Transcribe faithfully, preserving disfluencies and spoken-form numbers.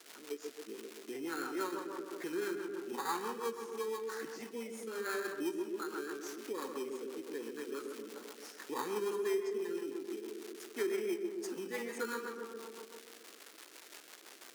왜냐하면 그는 왕으로서 가지고 있어야 할 모습만을 추구하고 있었기 때문에 그렇습니다. 왕으로서의 측면이 있고, 특별히 전쟁에서는